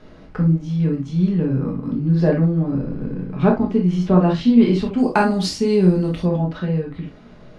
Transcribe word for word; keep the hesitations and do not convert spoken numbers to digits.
Comme dit Odile, euh, nous allons euh, raconter des histoires d'archives et surtout annoncer euh, notre rentrée euh, culturelle.